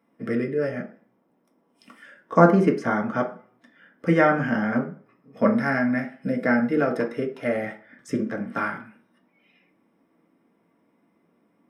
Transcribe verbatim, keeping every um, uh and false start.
ไปเรื่อยๆฮะข้อที่สิบสามครับพยายามหาหนทางนะในการที่เราจะเทคแคร์สิ่งต่าง